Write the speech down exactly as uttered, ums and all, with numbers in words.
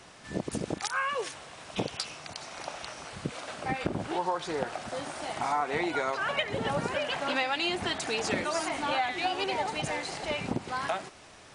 More horse hair. Ah, there you go. You might want to use the tweezers. Yeah, do you want me to use the tweezers, Jake? Huh?